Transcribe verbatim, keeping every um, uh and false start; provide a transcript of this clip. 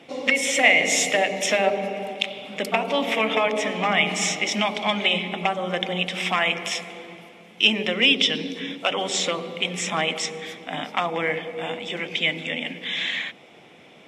This says that uh, the battle for hearts and minds is not only a battle that we need to fight in the region, but also inside uh, our uh, European Union.